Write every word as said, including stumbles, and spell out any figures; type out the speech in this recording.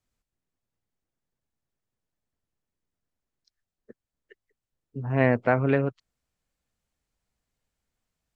হ্যাঁ, তাহলে হচ্ছে